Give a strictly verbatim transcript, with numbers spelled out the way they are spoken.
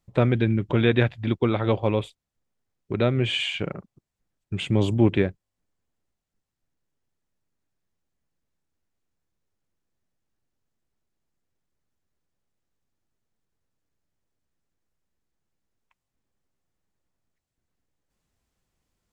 معتمد ان الكليه دي هتديله كل حاجه وخلاص، وده مش مش مظبوط يعني.